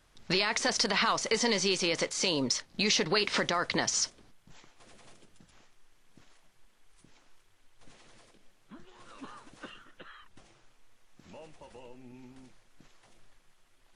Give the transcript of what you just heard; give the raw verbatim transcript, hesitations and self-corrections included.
The access to the house isn't as easy as it seems. You should wait for darkness.